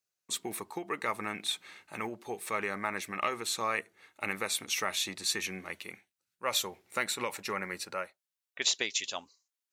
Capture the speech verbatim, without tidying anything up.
responsible for corporate governance and all portfolio management oversight and investment strategy decision making. Russell, thanks a lot for joining me today. Good to speak to you, Tom.